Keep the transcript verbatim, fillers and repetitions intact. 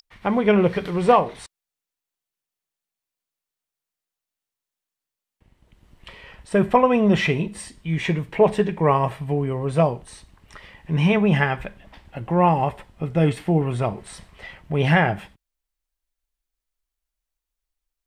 and we're going to look at the results. So following the sheets, you should have plotted a graph of all your results. And here we have a graph of those four results. We have